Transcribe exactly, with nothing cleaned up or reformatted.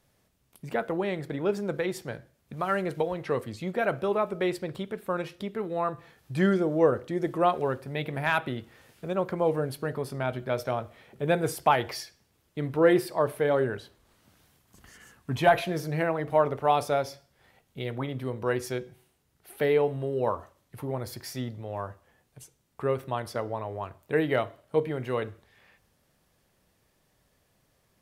He's got the wings, but he lives in the basement, admiring his bowling trophies. You've got to build out the basement, keep it furnished, keep it warm, do the work, do the grunt work to make him happy, and then he'll come over and sprinkle some magic dust on. And then the spikes. Embrace our failures. Rejection is inherently part of the process, and we need to embrace it. Fail more if we want to succeed more. That's Growth Mindset one oh one. There you go. Hope you enjoyed.